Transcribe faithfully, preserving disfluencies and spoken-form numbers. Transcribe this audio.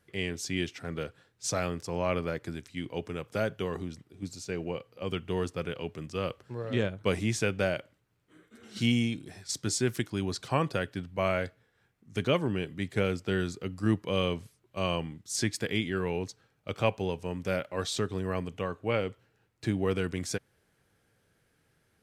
A M C is trying to silence a lot of that, because if you open up that door, who's who's to say what other doors that it opens up? Right. Yeah. But he said that he specifically was contacted by the government because there's a group of um, six to eight year olds, a couple of them that are circling around the dark web to where they're being sent.